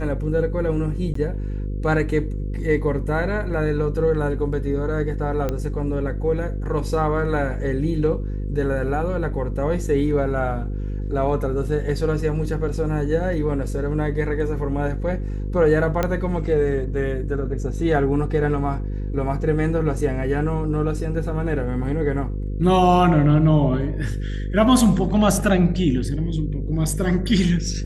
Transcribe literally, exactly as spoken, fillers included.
en la punta de la cola una hojilla para que, que cortara la del otro, la del competidor que estaba al lado. Entonces cuando la cola rozaba la, el hilo de la del lado, la cortaba y se iba la, la otra. Entonces eso lo hacían muchas personas allá, y bueno, eso era una guerra que se formaba después, pero ya era parte como que de, de, de lo que se hacía. Algunos que eran lo más, lo más tremendos lo hacían. Allá no, no lo hacían de esa manera, me imagino que no. No, no, no, no. Éramos un poco más tranquilos, éramos un poco más tranquilos.